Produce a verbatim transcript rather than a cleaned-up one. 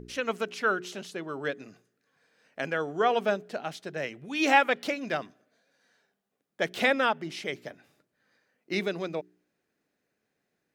of the church since they were written. And they're relevant to us today. We have a kingdom that cannot be shaken, even when the